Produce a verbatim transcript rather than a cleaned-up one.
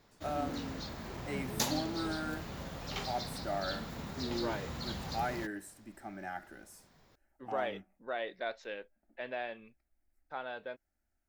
Um, a former pop star who right. retires to become an actress. Right, um, right. That's it. And then kind of then